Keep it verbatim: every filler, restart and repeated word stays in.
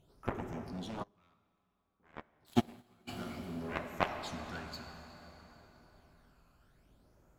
things like that. Than there are facts and data.